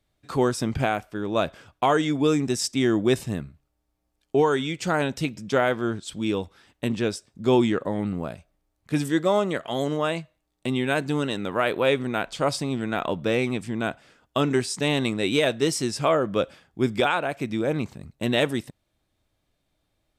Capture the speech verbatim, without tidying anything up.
course and path for your life? Are you willing to steer with him? Or are you trying to take the driver's wheel and just go your own way? Because if you're going your own way and you're not doing it in the right way, if you're not trusting, if you're not obeying, if you're not understanding that, yeah, this is hard, but with God, I could do anything and everything.